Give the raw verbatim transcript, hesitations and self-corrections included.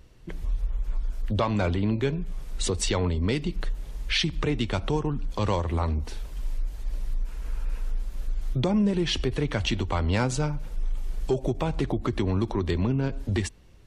Doamna Lingen, soția unui medic, și predicatorul Rorland. Doamnele își petrec aci după amiaza, ocupate cu câte un lucru de mână de